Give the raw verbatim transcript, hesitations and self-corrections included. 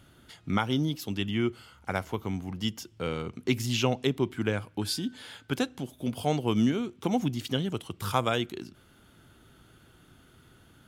Marigny, qui sont des lieux à la fois, comme vous le dites, euh, exigeants et populaires aussi. Peut-être pour comprendre mieux, comment vous définiriez votre travail ?